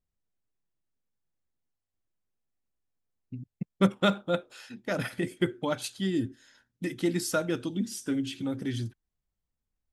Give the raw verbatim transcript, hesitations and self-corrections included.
Cara, eu acho que, que ele sabe a todo instante que não acredita.